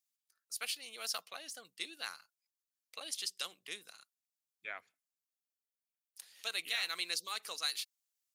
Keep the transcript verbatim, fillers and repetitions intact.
Especially in U S L, players don't do that. Players just don't do that. Yeah. But again, yeah. I mean, as Michael's actually